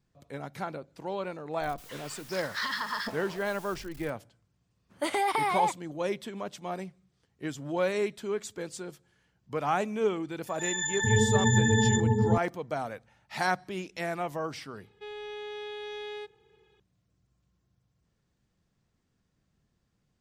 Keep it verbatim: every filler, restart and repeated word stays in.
and I kind of throw it in her lap, and I said, there, there's your anniversary gift. It cost me way too much money. It was way too expensive, but I knew that if I didn't give you something that you would gripe about it. Happy anniversary.